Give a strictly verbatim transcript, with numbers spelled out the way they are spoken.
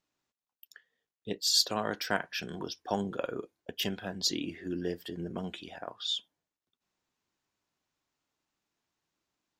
Its star attraction was Pongo, a chimpanzee who lived in the monkey house.